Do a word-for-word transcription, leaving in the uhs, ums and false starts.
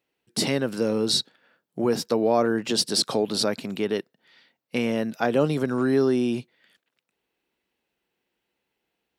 ten of those with the water just as cold as I can get it. And I don't even really